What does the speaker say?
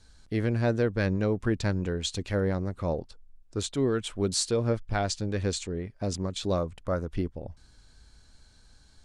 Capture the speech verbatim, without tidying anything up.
Even had there been no pretenders to carry on the cult, the Stuarts would still have passed into history as much loved by the people.